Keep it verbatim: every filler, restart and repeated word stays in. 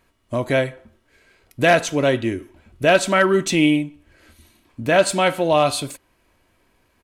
Okay? That's what I do. That's my routine. That's my philosophy.